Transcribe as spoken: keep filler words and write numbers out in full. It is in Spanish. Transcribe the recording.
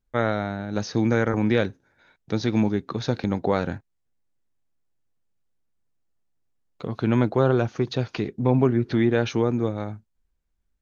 para la Segunda Guerra Mundial. Entonces como que cosas que no cuadran. Como que no me cuadran las fechas que Bumblebee estuviera ayudando a,